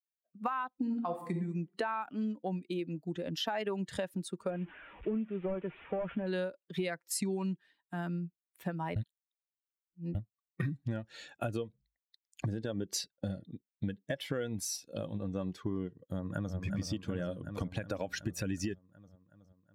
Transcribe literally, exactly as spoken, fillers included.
warten auf genügend Daten, um eben gute Entscheidungen treffen zu können. Und du solltest vorschnelle Reaktionen ähm, vermeiden. Ja. ja, also wir sind ja mit, äh, mit Adference äh, und unserem Tool, ähm, Amazon P P C-Tool, ja komplett darauf spezialisiert,